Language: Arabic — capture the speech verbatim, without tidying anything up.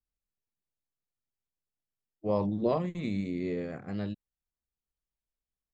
والله انا